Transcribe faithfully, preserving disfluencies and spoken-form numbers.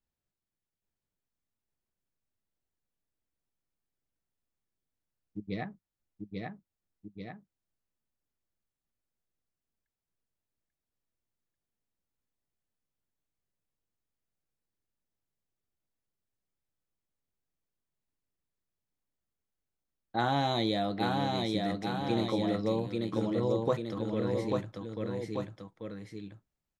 Ya, ya, ya. Ah, ya, ok, ok, Ah, sí te ya, ok. entiendo. Tienen Ah, como ya, los ok. dos, tienen como los dos opuestos, por decirlo, por decirlo.